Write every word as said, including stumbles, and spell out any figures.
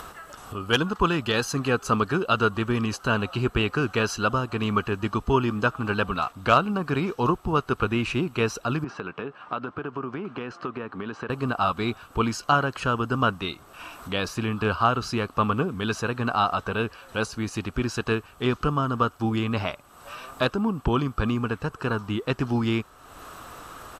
වෙළඳපොලේ gas සංඛ්‍යාත් සමග අද දෙවැනි ස්ථාන කිහිපයක ගෑස් ලබා ගැනීමට දිගු පෝලිම් දක්නට ලැබුණා. ගාල්ල නගරයේ ඔරොප්පුවත්ත ප්‍රදේශයේ ගෑස් අලිවිසලට අද පෙරවරුවේ ගෑස් තොගයක් මෙලෙස රැගෙන ආවේ පොලිස් ආරක්ෂාවද මැද්දේ. ගෑස් සිලින්ඩර් හාරසියයක් පමණ මෙලෙස රැගෙන ආ අතර රැස් වී සිටි පිරිසට එය ප්‍රමාණවත් වූයේ නැහැ. ඇතමුන් පෝලිම් පැනීමට තත් කරද්දී ඇති වූයේ